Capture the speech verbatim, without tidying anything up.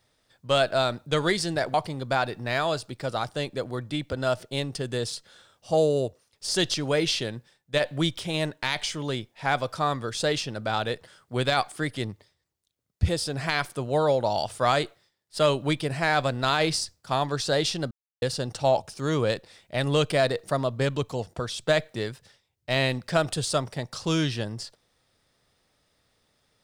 But um, the reason that we're talking about it now is because I think that we're deep enough into this whole situation that we can actually have a conversation about it without freaking pissing half the world off, right? So we can have a nice conversation about this and talk through it and look at it from a biblical perspective and come to some conclusions